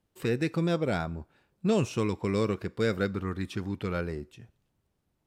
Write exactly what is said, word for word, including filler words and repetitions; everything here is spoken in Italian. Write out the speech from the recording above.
fede come Abramo, non solo coloro che poi avrebbero ricevuto la legge.